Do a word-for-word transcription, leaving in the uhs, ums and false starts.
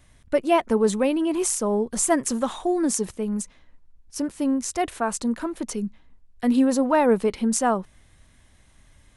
But yet there was reigning in his soul a sense of the wholeness of things, something steadfast and comforting, and he was aware of it himself.